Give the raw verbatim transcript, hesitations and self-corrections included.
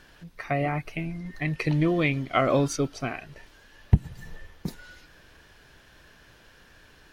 Kayaking and canoeing are also planned.